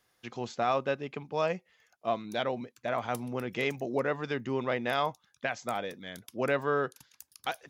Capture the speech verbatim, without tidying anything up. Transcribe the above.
style that they can play. Um, that'll that'll have them win a game. But whatever they're doing right now, that's not it, man. Whatever. I,